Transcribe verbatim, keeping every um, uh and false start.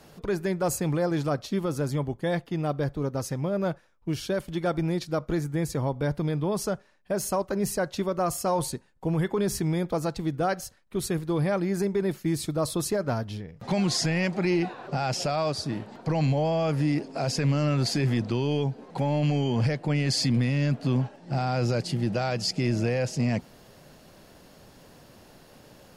O presidente da Assembleia Legislativa, Zezinho Albuquerque, na abertura da semana, o chefe de gabinete da presidência, Roberto Mendonça, ressalta a iniciativa da Salce como reconhecimento às atividades que o servidor realiza em benefício da sociedade. Como sempre, a Salce promove a Semana do Servidor como reconhecimento às atividades que exercem aqui.